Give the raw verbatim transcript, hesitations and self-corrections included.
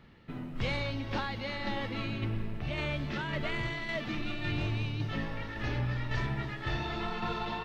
Dzień Paderii, dzień Paderii.